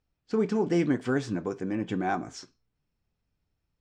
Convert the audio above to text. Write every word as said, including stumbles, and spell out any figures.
So we told Dave McPherson about the miniature mammoths.